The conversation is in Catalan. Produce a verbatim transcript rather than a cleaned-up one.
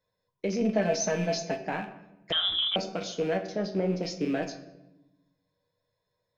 És interessant destacar que és un dels personatges menys estimats per la crítica.